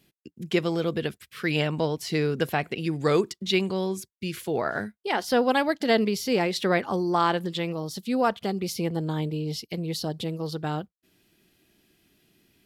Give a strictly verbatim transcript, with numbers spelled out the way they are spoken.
give a little bit of preamble to the fact that you wrote jingles before. Yeah. So when I worked at N B C, I used to write a lot of the jingles. If you watched N B C in the nineties and you saw jingles about